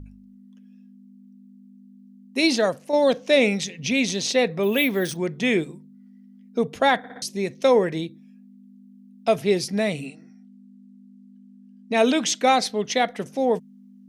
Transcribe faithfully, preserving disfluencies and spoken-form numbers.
These are four things Jesus said believers would do who practice the authority of his name. Now, Luke's Gospel, chapter four,